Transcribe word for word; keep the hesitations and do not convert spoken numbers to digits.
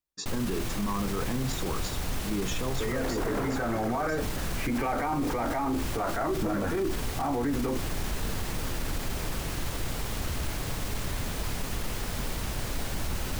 extended to monitor any source via shell scripts. Și clacam, clacam, clacam, am vorbit de